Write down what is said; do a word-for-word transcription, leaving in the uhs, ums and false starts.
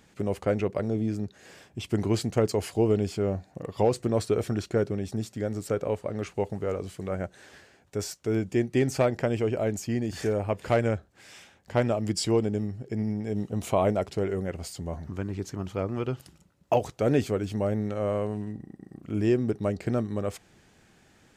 Ich bin auf keinen Job angewiesen. Ich bin größtenteils auch froh, wenn ich äh, raus bin aus der Öffentlichkeit und ich nicht die ganze Zeit auf angesprochen werde. Also von daher, das, den, den Zahn kann ich euch allen ziehen. Ich äh, habe keine, keine Ambition, in dem, in, im, im Verein aktuell irgendetwas zu machen. Wenn dich jetzt jemand fragen würde? Auch dann nicht, weil ich mein äh, Leben mit meinen Kindern, mit meiner